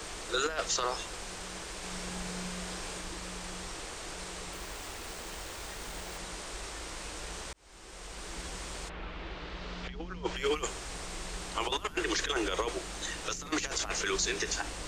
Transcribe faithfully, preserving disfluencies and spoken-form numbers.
لا بصراحة. بيقولوا بيقولوا انا والله عندي مشكلة نجربه، بس انا مش هدفع الفلوس، انت ادفع.